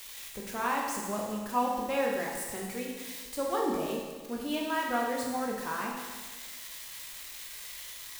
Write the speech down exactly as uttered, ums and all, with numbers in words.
the tribes of what we called the Bear Grass country, till one day, when he and my brothers Mordecai